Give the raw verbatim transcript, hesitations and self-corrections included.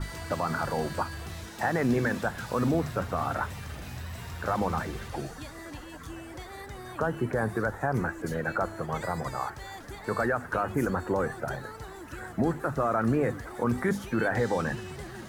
vanha rouva. Hänen nimensä on Mustasaara. Ramona iskuu. Kaikki kääntyvät hämmästyneinä katsomaan Ramonaa, joka jatkaa silmät loistaen. Mustasaaran mies on kyttyrähevonen,